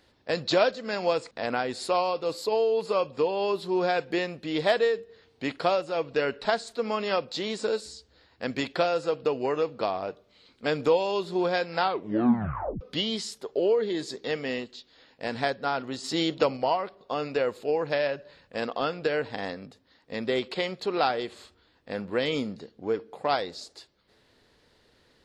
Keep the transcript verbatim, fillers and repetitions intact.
And judgment was, and I saw the souls of those who had been beheaded because of their testimony of Jesus and because of the word of God, and those who had not worshipped the beast or his image, and had not received a mark on their forehead and on their hand, and they came to life and reigned with Christ